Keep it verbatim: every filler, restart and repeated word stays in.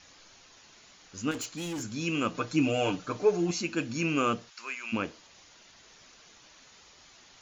Значки из гимна, покемон. Какого усика гимна, твою мать?